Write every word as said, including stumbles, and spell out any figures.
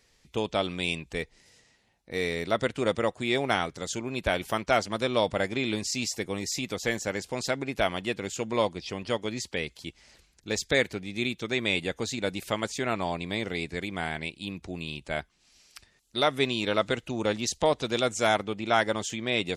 totalmente. Eh, l'apertura però qui è un'altra. Sull'Unità, il fantasma dell'opera, Grillo insiste con il sito senza responsabilità, ma dietro il suo blog c'è un gioco di specchi. L'esperto di diritto dei media, così la diffamazione anonima in rete rimane impunita. L'Avvenire, l'apertura, gli spot dell'azzardo dilagano sui media,